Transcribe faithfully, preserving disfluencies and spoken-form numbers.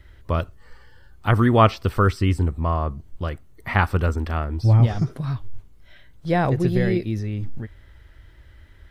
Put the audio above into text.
But I've rewatched the first season of Mob like half a dozen times. Wow. Yeah. Wow. Yeah. It's we... a very easy... Re-